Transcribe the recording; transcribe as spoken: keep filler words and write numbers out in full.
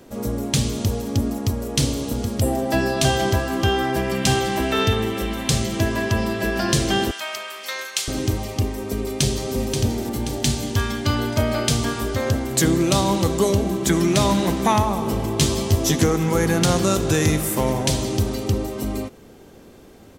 Too long ago, too long apart, she couldn't wait another day for